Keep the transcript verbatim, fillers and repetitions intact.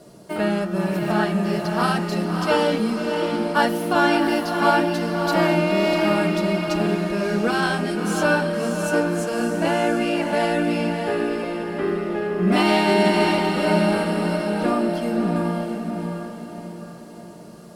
Ever find it hard to tell you? I find it hard to tell you. Hard to keep around in circles. It's a very, very mad world, don't you know?